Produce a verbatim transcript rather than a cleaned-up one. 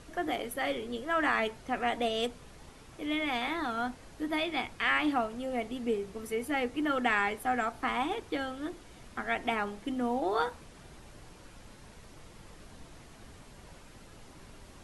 có thể xây được những lâu đài thật là đẹp. Cho nên là họ tôi thấy là ai hầu như là đi biển cũng sẽ xây một cái lâu đài, sau đó phá hết trơn á, hoặc là đào một cái nố á.